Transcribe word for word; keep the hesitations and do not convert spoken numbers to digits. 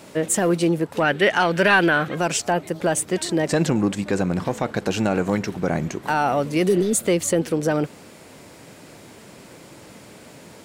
Cały dzień wykłady, a od rana warsztaty plastyczne. Centrum Ludwika Zamenhofa, Katarzyna Lewończuk-Barańczuk. A od jedenastej w Centrum Zamenhofa.